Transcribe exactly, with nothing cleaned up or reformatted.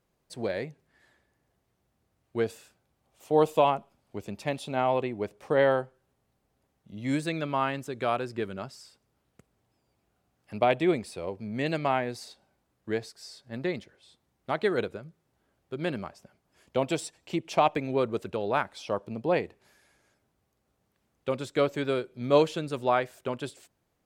way with forethought, with intentionality, with prayer, using the minds that God has given us, and by doing so, minimize risks and dangers. Not get rid of them, but minimize them. Don't just keep chopping wood with a dull axe, sharpen the blade. Don't just go through the motions of life. Don't just